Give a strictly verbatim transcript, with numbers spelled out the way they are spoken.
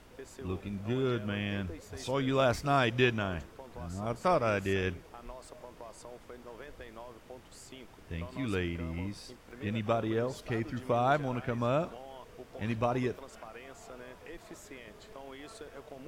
Looking good, man. I saw you last night, didn't I? I thought I did. Thank you, ladies. Anybody else, K through five, want to come up? Anybody at